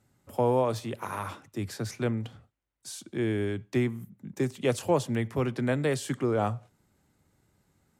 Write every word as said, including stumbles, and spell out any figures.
prøver at sige, ah, det er ikke så slemt. Øh, det, det, jeg tror simpelthen ikke på det. Den anden dag cyklede jeg